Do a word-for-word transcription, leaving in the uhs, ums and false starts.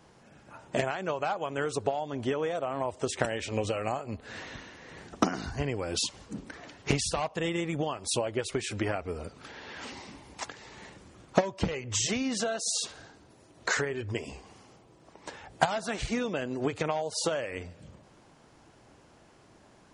And I know that one. There's a balm in Gilead. I don't know if this congregation knows that or not. And anyways, he stopped at eight eighty-one, so I guess we should be happy with it. Okay, Jesus created me. As a human, we can all say,